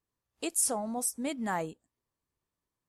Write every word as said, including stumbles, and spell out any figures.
It's almost midnight.